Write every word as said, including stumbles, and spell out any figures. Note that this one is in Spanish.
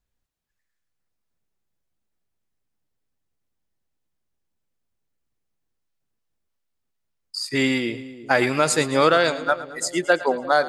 Sí, hay una señora en una mesita con una